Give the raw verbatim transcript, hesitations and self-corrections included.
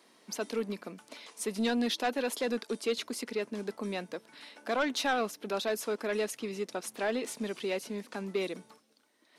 сотрудникам. Соединенные Штаты расследуют утечку секретных документов. Король Чарльз продолжает свой королевский визит в Австралии с мероприятиями в Канберре.